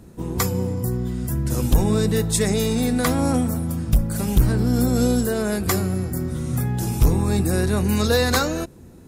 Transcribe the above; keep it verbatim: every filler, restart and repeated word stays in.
ꯊꯃꯣꯏꯗ ꯆꯩꯅ ꯈꯪꯍꯜꯂꯒ ꯇꯨꯡꯑꯣꯏꯅꯔꯝꯂꯦ ꯅꯪ